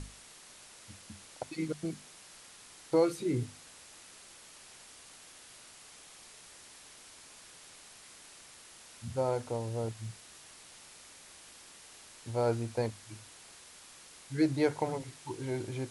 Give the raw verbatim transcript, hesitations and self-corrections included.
Oui, oui. Toi aussi. D'accord, vas-y. Vas-y, t'inquiète. Je vais te dire comment je, je- j'ai